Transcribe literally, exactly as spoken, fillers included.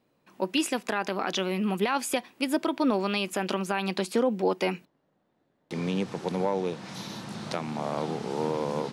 Опісля втратив, адже він відмовлявся від запропонованої центром зайнятості роботи. Мені пропонували там